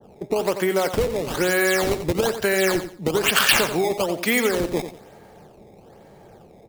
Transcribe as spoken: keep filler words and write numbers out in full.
פה בקהילה, כן, אז באמת במשך שבועות ארוכים